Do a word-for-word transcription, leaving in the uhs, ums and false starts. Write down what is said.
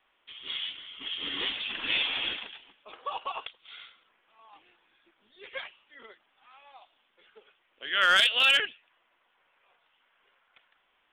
Yes, dude! Are you alright, Leonard?